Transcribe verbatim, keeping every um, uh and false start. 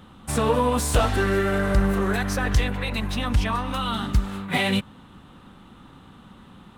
So sucker for X I Jinping and Kim Jong-un. And he